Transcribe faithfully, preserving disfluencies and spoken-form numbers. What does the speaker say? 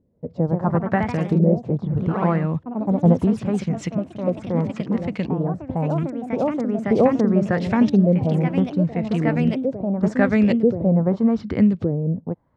which are recovered better demonstrated with the oil, and that these patients experience significantly less pain. They also researched phantom limb pain in fifteen fifty-one, discovering that this pain originated in the brain, which